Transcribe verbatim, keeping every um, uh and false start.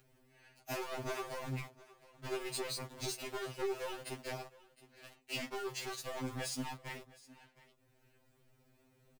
Just keep on holding on to God. Keep on just on messing up.